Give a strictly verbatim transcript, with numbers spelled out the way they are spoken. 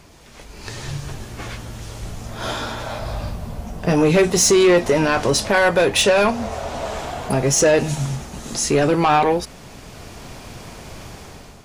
And we hope to see you at the Indianapolis Powerboat Show. Like I said, see other models.